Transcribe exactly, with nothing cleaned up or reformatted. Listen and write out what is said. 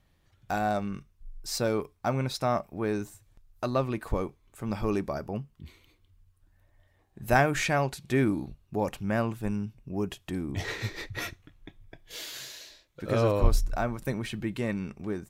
Um, so I'm going to start with a lovely quote from the Holy Bible. Thou shalt do what Melvin would do. Because, oh. of course, I would think we should begin with